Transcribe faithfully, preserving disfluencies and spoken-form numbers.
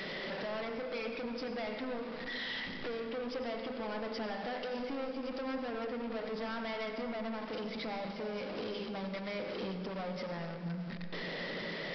और ऐसे पेड़ के नीचे बैठो, पेड़ के नीचे बैठ के बहुत अच्छा लगता है। एसी एसी की तो वहाँ ज़रूरत ही नहीं पड़ती। जहाँ मैं रहती हूँ मैंने वहाँ पे एसी शायद से एक महीने में एक दो बार चलाया होगा।